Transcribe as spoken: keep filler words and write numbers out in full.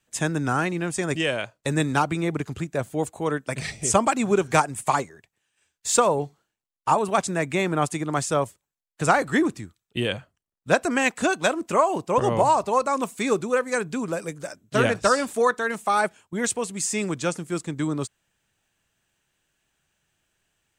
ten to nine, you know what I'm saying? Like, yeah. And then not being able to complete that fourth quarter, like somebody would have gotten fired. So I was watching that game and I was thinking to myself, because I agree with you. Yeah. Let the man cook. Let him throw. Throw Bro. the ball. Throw it down the field. Do whatever you got to do. Like, like that. Third, yes. and, third and four, third and five. We were supposed to be seeing what Justin Fields can do in those